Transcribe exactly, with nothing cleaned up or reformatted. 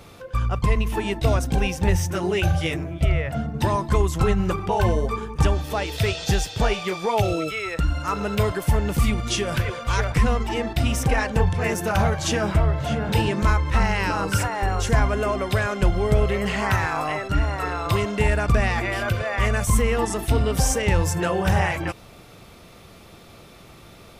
A penny for your thoughts, please, Mister Lincoln. Yeah. Broncos win the bowl. Don't fight fate, just play your role. Yeah. I'm a nurgle from the future. future. I come in peace, got no plans to hurt ya. Hurt Me and my pals, my pals travel all around the world and how. And how. Wind at our back, at our back, and our sails are full of sails, no hack.